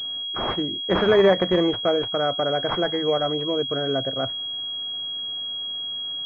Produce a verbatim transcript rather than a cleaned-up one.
Sí, esa es la idea que tienen mis padres para, para la casa en la que vivo ahora mismo, de poner en la terraza.